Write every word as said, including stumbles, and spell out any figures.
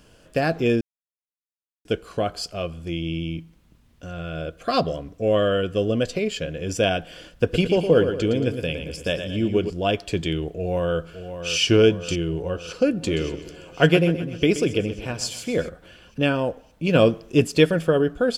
That is the crux of the uh, problem or the limitation, is that the people, the people who are doing, doing the things that, that you would, would like to do or, or should or, do or could do are getting basically getting past fear. Now, you know, it's different for every person.